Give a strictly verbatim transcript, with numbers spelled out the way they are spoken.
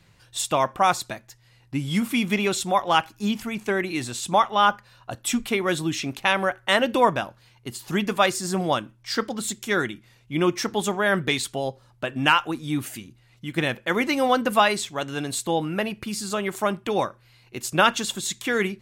Star prospect. The Eufy Video Smart Lock E three thirty is a smart lock, a two K resolution camera, and a doorbell. It's three devices in one, triple the security. You know triples are rare in baseball, but not with Eufy. You can have everything in one device rather than install many pieces on your front door. It's not just for security,